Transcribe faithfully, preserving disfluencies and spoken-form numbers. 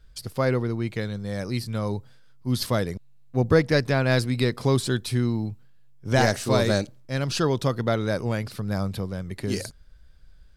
to fight over the weekend, and they at least know who's fighting. We'll break that down as we get closer to that the actual fight, event. And I'm sure we'll talk about it at length from now until then, because yeah.